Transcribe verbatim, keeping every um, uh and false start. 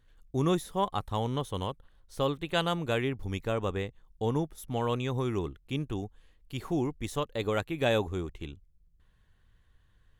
ঊনৈশ শ আঠাৱন্ন চনত চলতী কা নাম গাড়ীৰ ভূমিকাৰ বাবে অনুপ স্মৰণীয় হৈ ৰ'ল, কিন্তু কিশোৰ পিছত এগৰাকী গায়ক হৈ উঠিল।